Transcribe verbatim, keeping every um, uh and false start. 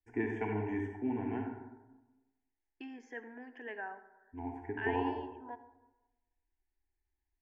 Que eles chamam de escuna, né? Isso, é muito legal. Nossa, que top. Aí,